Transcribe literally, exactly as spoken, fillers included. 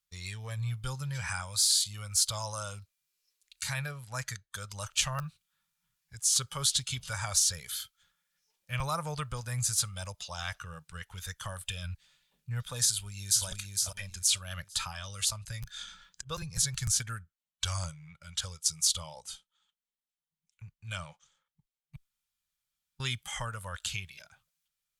when you build a new house, you install a kind of like a good luck charm. It's supposed to keep the house safe. In a lot of older buildings, it's a metal plaque or a brick with it carved in. Newer places will use like use a painted ceramic tile or something. The building isn't considered done until it's installed. No. Really part of Arcadia.